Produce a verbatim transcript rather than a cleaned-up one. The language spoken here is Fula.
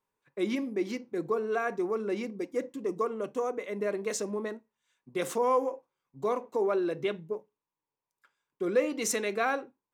e yimɓe yiɗɓe gollade walla yiɗɓe ƴettude gollotoɓe e nder ngesa mumen defoowo gorko walla debbo. To leydi Sénégal